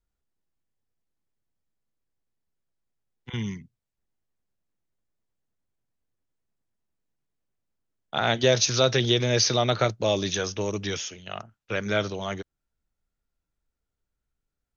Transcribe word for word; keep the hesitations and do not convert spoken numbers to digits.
Hmm. Ha, gerçi zaten yeni nesil anakart bağlayacağız. Doğru diyorsun ya. RAM'ler de ona göre.